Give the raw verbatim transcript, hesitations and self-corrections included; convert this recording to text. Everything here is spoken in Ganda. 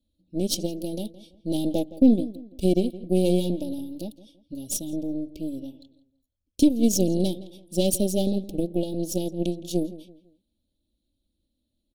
n'ekiragala namba kumi Pele gwe yayambalanga ng'asamba omupiira. ttivi zonna zaasazaamu pulogulaamu za bulijjo